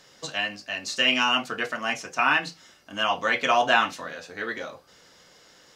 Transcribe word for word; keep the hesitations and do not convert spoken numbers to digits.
and, and staying on them for different lengths of times, and then I'll break it all down for you. So here we go.